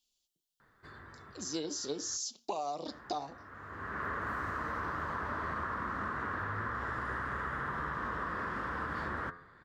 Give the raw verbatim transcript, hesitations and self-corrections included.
This is Sparta.